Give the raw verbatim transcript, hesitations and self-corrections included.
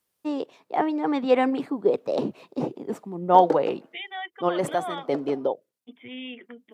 Sí, y a mí no me dieron mi juguete. Es como, no, güey, Sí, no, es no como, le estás no. entendiendo. Sí, justo.